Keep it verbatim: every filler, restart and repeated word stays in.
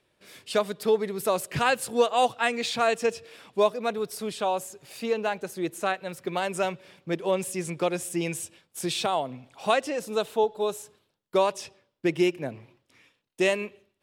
Ich hoffe, Tobi, du bist aus Karlsruhe auch eingeschaltet, wo auch immer du zuschaust. Vielen Dank, dass du dir Zeit nimmst, gemeinsam mit uns diesen Gottesdienst zu schauen. Heute ist unser Fokus Gott begegnen. Denn